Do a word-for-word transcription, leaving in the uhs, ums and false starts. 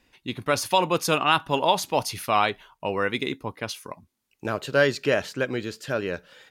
You can press the follow button on Apple or Spotify or wherever you get your podcasts from. Now, today's guest, let me just tell you,